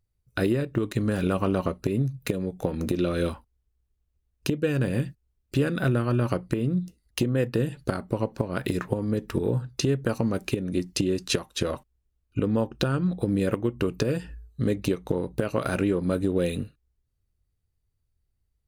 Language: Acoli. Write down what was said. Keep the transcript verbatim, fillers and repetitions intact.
aya twagi me aloka loka piny kemo komgi loyo. Ki bene, pien aloka loka piny ki mede pa apoka poka I rwom me two tye peko ma kingi tye cok cok. Lumok tam omyero gutute me giko peko aryo magi weng.